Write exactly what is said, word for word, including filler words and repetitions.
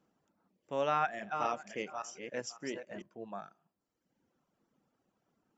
Polar and Puff Cakes, Esprit and Puma.